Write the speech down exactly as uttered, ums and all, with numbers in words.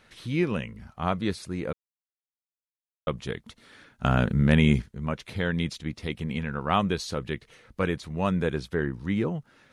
healing, obviously a subject. Uh, many, much care needs to be taken in and around this subject, but it's one that is very real.